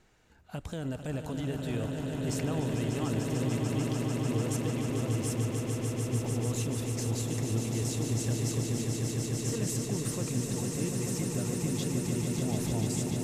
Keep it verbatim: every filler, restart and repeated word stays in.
Après un appel à candidature, et cela en veillant à la saison économique et au respect du pluralisme. Une convention fixe ensuite les obligations des services sociaux. C'est la seconde fois qu'une autorité décide d'arrêter une chaîne de télévision en France.